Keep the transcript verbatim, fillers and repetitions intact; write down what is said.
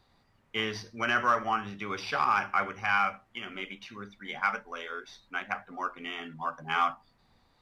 is whenever I wanted to do a shot, I would have, you know, maybe two or three Avid layers, and I'd have to mark an in, mark an out.